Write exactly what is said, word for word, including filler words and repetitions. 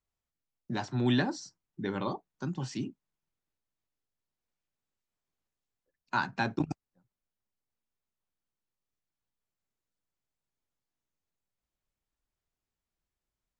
¿Las mulas? ¿De verdad? ¿Tanto así? Ah, tatu.